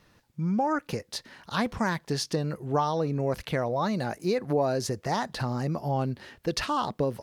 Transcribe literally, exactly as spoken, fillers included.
Market. I practiced in Raleigh, North Carolina. It was, at that time, on the top of